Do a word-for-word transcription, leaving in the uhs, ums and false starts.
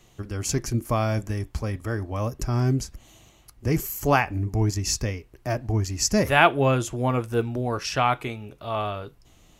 They're six and five. They've played very well at times. They flattened Boise State at Boise State. That was one of the more shocking uh,